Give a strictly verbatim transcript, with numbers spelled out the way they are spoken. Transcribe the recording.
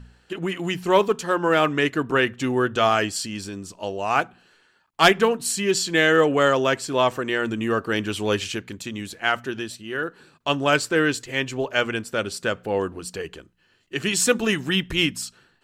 We we throw the term around make or break, do or die seasons a lot. I don't see a scenario where Alexis Lafreniere and the New York Rangers relationship continues after this year unless there is tangible evidence that a step forward was taken. If he simply repeats